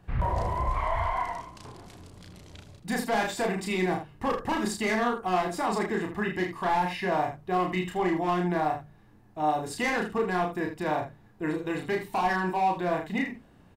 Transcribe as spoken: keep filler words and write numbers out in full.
Dispatch seventeen, uh, per, per the scanner, uh, it sounds like there's a pretty big crash uh, down on B twenty-one. Uh, uh, the scanner's putting out that uh, there's, there's a big fire involved. Uh, can you